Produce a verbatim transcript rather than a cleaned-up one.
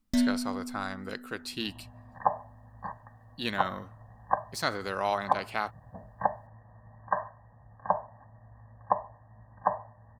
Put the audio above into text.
discuss all the time that critique, you know, it's not that they're all anti-cap.